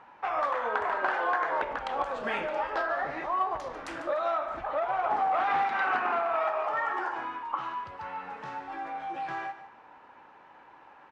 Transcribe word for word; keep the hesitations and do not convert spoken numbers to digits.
Watch me.